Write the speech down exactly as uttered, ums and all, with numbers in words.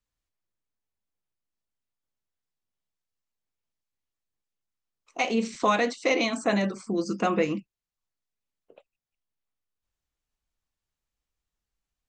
É, e fora a diferença, né, do fuso também.